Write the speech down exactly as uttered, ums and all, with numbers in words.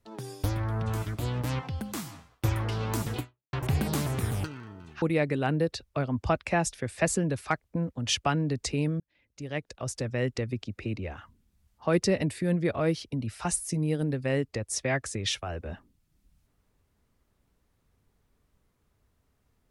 Podia gelandet, eurem Podcast für fesselnde Fakten und spannende Themen direkt aus der Welt der Wikipedia. Heute entführen wir euch in die faszinierende Welt der Zwergseeschwalbe.